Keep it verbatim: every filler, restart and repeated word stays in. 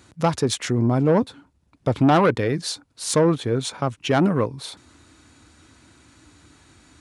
"That is true, my lord. But nowadays soldiers have generals."